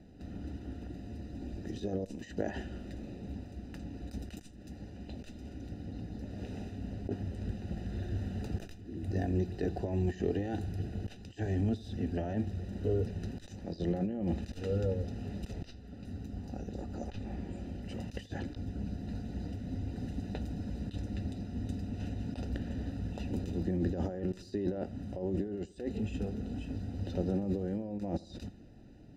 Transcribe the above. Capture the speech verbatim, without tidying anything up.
Güzel olmuş be. Demlik de konmuş oraya. Çayımız İbrahim. Evet. Hazırlanıyor mu? Evet. Hadi bakalım. Çok güzel. Şimdi bugün bir de hayırlısıyla avı görürsek inşallah, inşallah. Tadına doyum olmaz.